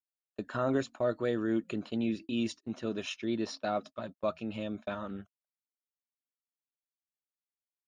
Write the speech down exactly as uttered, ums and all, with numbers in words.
The Congress Parkway route continues east until the street is stopped by Buckingham Fountain.